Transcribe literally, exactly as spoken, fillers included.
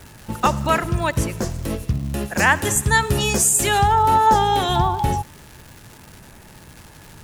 обормотик радость нам несет.